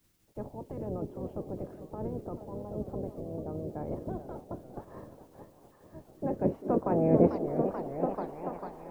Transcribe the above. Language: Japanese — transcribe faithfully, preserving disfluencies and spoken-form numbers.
でホテルの朝食でスパレータこんなに食べていいんだみたいななんか密かに嬉しい。